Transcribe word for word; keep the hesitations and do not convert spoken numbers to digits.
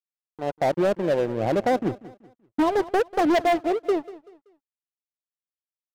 Na, Kathi hatte ja bei mir. Hallo Kathi. Hallo Christian, hier, da sind Sie.